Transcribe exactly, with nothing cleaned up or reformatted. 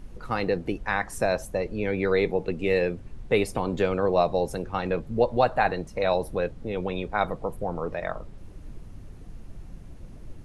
kind of the access that, you know, you're able to give based on donor levels and kind of what, what that entails with, you know, when you have a performer there.